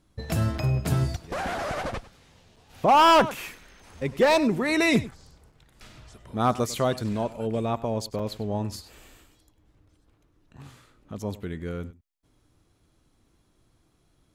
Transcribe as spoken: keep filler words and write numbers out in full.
Fuck! Again, really? Matt, let's try to not overlap our spells for once. That sounds pretty good.